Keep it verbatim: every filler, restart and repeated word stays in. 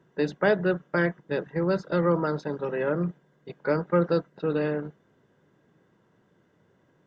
Despite the fact that he was a Roman centurion, he converted to the